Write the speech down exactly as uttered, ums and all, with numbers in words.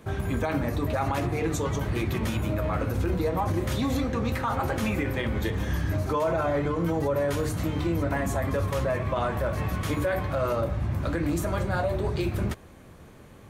In fact, मैं तो क्या, my parents also hated me being a part of the film. They are not refusing to be, खाना तक नहीं देते हैं मुझे. God, I don't know what I was thinking when I signed up for that part. In fact, uh, अगर नहीं समझ में आ रहा है तो एक फिल्म